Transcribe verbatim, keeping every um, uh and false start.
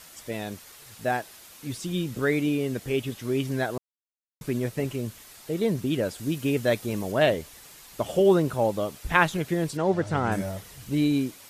fan, that you see Brady and the Patriots raising that line, and you're thinking, they didn't beat us. We gave that game away. The holding call, the pass interference in overtime, yeah. the